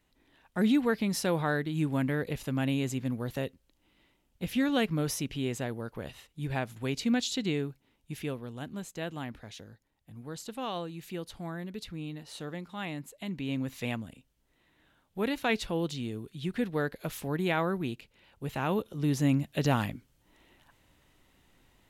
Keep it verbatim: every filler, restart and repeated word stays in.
Are you working so hard you wonder if the money is even worth it? If you're like most C P As I work with, you have way too much to do, you feel relentless deadline pressure, and worst of all, you feel torn between serving clients and being with family. What if I told you you could work a forty-hour week without losing a dime?